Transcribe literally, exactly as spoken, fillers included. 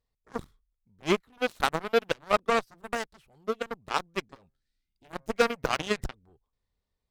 Break রুমের সাধারণের ব্যবহার করা সোফাটায় একটা সন্দেহজনক দাগ দেখলাম। এবার থেকে আমি দাঁড়িয়েই থাকবো।